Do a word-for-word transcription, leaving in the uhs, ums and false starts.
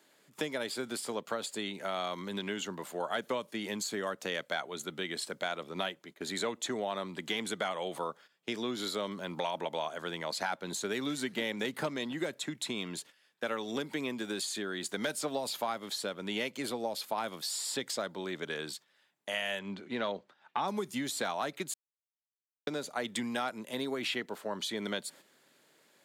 thinking, I said this to Lepresti um, in the newsroom before, I thought the Inciarte at-bat was the biggest at-bat of the night because he's oh two on him. The game's about over. He loses them and blah, blah, blah. Everything else happens. So they lose the game. They come in. You got two teams that are limping into this series. The Mets have lost five of seven. The Yankees have lost five of six, I believe it is. And, you know, I'm with you, Sal. I could see this. I do not in any way, shape, or form see in the Mets